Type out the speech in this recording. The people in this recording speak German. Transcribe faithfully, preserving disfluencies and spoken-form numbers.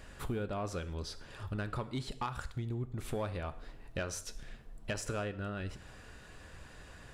früher da sein muss. Und dann komme ich acht Minuten vorher erst, erst rein. Ne? Ich,